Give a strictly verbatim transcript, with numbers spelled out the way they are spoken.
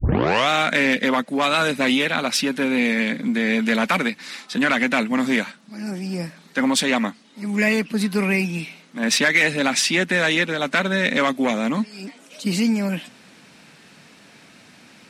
Eh, evacuada desde ayer a las siete de, de, de la tarde. Señora, ¿qué tal? Buenos días. Buenos días. ¿Usted cómo se llama? Eulalia Esposito Reyes. Me decía que desde las siete de ayer de la tarde evacuada, ¿no? Sí, sí señor.